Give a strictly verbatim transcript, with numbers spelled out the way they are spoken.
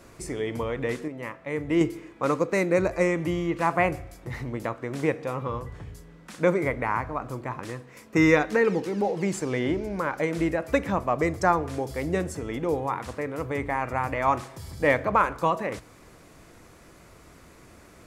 Xử lý mới đấy từ nhà a em đê và nó có tên đấy là a em đê Raven. Mình đọc tiếng Việt cho nó đơn vị gạch đá, các bạn thông cảm nhé. Thì đây là một cái bộ vi xử lý mà a em đê đã tích hợp vào bên trong một cái nhân xử lý đồ họa có tên đó là Vega Radeon để các bạn có thể